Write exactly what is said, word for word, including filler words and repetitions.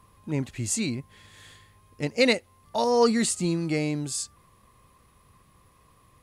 named P C, and in it, all your Steam games